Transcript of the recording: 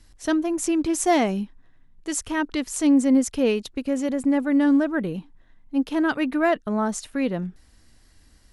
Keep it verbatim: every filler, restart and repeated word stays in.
Something seemed to say, "This captive sings in his cage because it has never known liberty, and cannot regret a lost freedom."